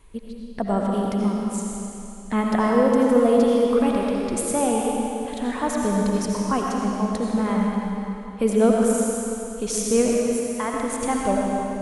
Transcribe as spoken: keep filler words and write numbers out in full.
above eight months, and I will do the lady the credit to say that her husband is quite an altered man. His looks, his spirits, and his temper